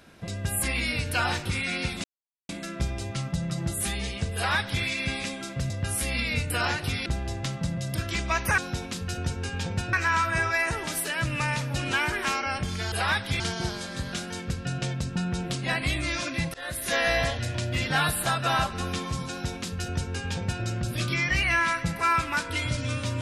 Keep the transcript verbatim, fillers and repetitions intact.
Sitaki, sitaki, sitaki. Tukipata na wewe usema una haraka. Sitaki. Ya nini unitese bila sababu?